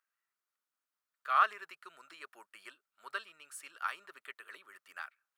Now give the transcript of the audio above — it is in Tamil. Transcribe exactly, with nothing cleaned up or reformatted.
காலிறுதிக்கு முந்தைய போட்டியில் முதல் இன்னிங்ஸில் ஐந்து விக்கெட்டுகளை வீழ்த்தினார்.